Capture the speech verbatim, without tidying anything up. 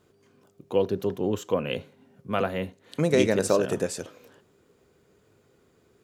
kun oltiin tultu uskoon, niin mä lähdin... Minkä ikäinen sä olit itse siellä?